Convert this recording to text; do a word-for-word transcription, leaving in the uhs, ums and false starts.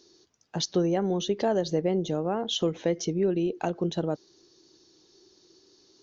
Estudià música des de ben jove, solfeig i violí al Conservatori de Barcelona.